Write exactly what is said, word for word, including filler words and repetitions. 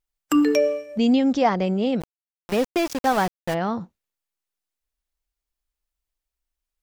민윤기 아내님, 메시지가 왔어요.